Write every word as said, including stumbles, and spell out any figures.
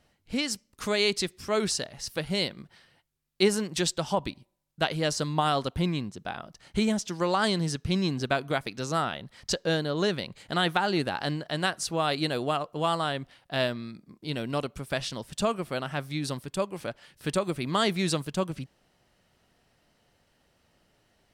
his creative process for him isn't just a hobby that he has some mild opinions about. He has to rely on his opinions about graphic design to earn a living, and I value that. And and that's why, you know, while while I'm um you know not a professional photographer and I have views on photographer photography, my views on photography